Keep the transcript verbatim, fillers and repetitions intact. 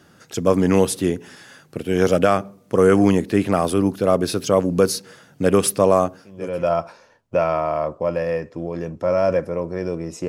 třeba v minulosti, protože řada projevů některých názorů, která by se třeba vůbec nedostala. Da, da quale tu voglia imparare, però credo che sia